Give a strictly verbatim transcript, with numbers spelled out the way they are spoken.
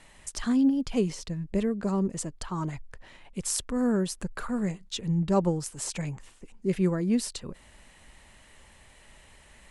Its tiny taste of bitter gum is a tonic. It spurs the courage and doubles the strength if you are used to it.